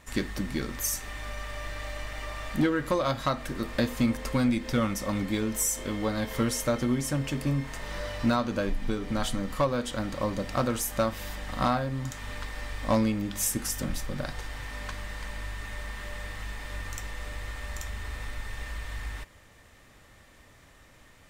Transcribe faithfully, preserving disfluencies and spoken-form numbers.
get to guilds. You recall I had, I think, twenty turns on guilds when I first started researching it. Now that I've built National College and all that other stuff, I only need six turns for that.